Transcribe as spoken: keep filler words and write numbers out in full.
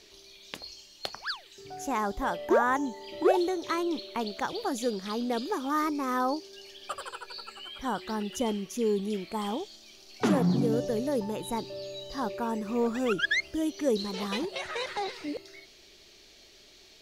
Chào thỏ con, lên lưng anh, anh cõng vào rừng hái nấm và hoa nào. Thỏ con chần chừ nhìn cáo, chợt nhớ tới lời mẹ dặn. Thỏ con hồ hởi, tươi cười mà nói: